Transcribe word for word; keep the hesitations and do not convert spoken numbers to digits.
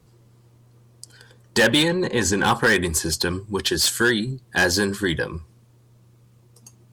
Debian is an operating system which is free as in freedom.